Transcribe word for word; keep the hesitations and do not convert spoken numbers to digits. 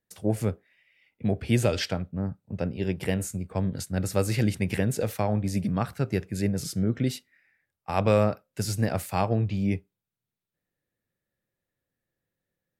Katastrophe im O P-Saal stand, ne, und an ihre Grenzen gekommen ist. Ne. Das war sicherlich eine Grenzerfahrung, die sie gemacht hat. Die hat gesehen, das ist möglich. Aber das ist eine Erfahrung, die